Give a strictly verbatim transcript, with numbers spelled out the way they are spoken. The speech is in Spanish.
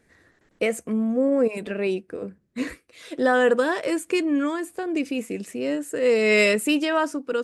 Es muy rico. La verdad es que no es tan difícil, sí es, eh, sí lleva su proceso